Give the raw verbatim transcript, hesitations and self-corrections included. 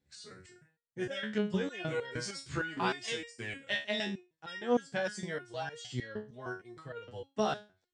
surgery. They're completely unaware. This is pretty basic standard. And I know his passing yards last year weren't incredible, but